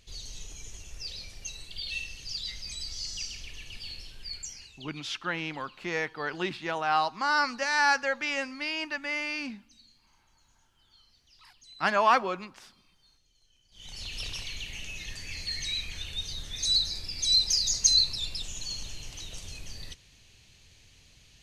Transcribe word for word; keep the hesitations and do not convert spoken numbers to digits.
Wouldn't scream or kick or at least yell out, "Mom, Dad, they're being mean to me." I know I wouldn't.